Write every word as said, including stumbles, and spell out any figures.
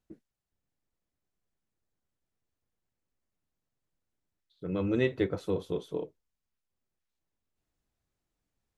まあ、胸っていうか、そうそうそう。